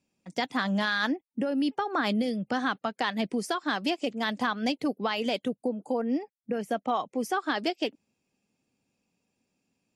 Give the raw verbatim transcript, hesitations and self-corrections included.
จัดหางานโดยมีเป้าหมายหนึ่งเพื่อหาประกันให้ผู้เสาะหาเวียกเฮ็ดงานทำในทุกวัยและทุกกลุ่มคนโดยเฉพาะผู้เสาะหาเวียกเฮ็ด